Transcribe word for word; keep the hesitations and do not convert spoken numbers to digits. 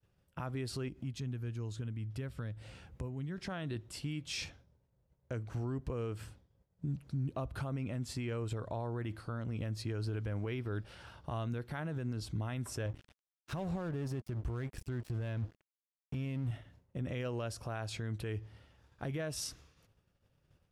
Obviously, each individual is going to be different, but when you're trying to teach a group of upcoming N C Os or already currently N C Os that have been wavered, um, they're kind of in this mindset. How hard is it to break through to them in an A L S classroom to, I guess,